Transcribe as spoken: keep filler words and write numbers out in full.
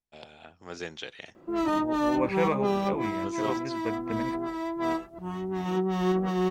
آه مازنجر يعني. هو هو شبهه قوي يعني، شبهه بالظبط. بنسبة ثمانين.